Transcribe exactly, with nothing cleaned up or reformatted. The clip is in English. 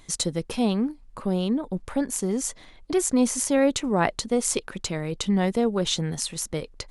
To the king, queen, or princes, it is necessary to write to their secretary to know their wish in this respect.